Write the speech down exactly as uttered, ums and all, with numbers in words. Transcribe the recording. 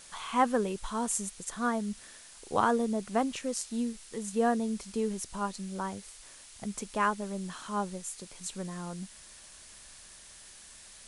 heavily passes the time, while an adventurous youth is yearning to do his part in life and to gather in the harvest of his renown.